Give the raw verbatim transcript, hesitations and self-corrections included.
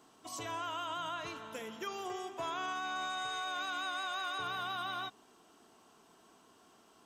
Сяйте, Люба.